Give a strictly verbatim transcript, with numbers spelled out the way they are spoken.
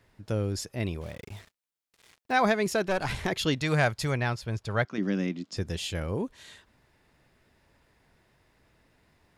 those anyway. Now, having said that, I actually do have two announcements directly related to the show.